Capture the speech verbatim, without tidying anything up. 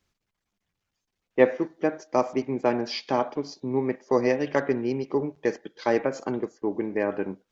Der Flugplatz darf wegen seines Status nur mit vorheriger Genehmigung des Betreibers angeflogen werden.